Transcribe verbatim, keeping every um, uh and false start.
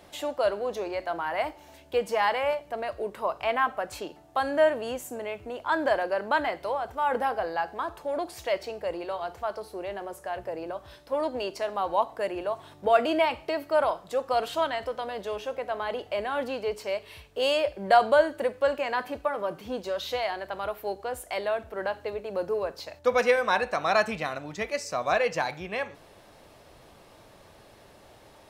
શું કરવું જોઈએ તમારે કે જ્યારે તમે ઉઠો એના પછી પંદર વીસ મિનિટની અંદર અગર બને તો અથવા અડધા કલાકમાં થોડુંક સ્ટ્રેચિંગ કરી લો અથવા તો સૂર્ય નમસ્કાર કરી લો, થોડુંક નેચરમાં વોક કરી લો, બોડીને એક્ટિવ કરો. જો કરશો ને તો તમે જોશો કે તમારી એનર્જી જે છે એ ડબલ ટ્રિપલ કે એનાથી પણ વધી જશે અને તમારો ફોકસ, એલર્ટ, પ્રોડક્ટિવિટી બધું વધશે. તો પછી હવે મારે તમારાથી જાણવું છે કે સવારે જાગીને